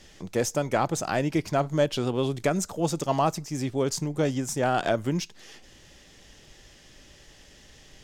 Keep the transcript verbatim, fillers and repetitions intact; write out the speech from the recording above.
Und gestern gab es einige knappe Matches, aber so die ganz große Dramatik, die sich World Snooker jedes Jahr erwünscht,